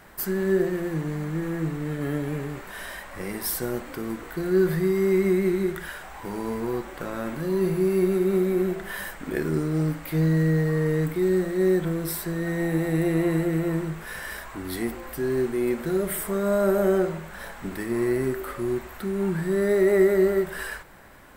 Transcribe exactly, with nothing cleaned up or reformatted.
ऐसा तो कभी होता नहीं मिलके गैरों से, जितनी दफा देखूं तुम्हें